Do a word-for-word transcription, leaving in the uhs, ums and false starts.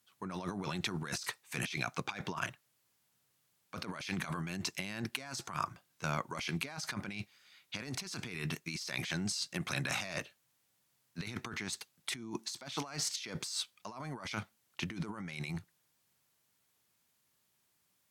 were no longer willing to risk finishing up the pipeline. But the Russian government and Gazprom, the Russian gas company, had anticipated these sanctions and planned ahead. They had purchased two specialized ships, allowing Russia to do the remaining.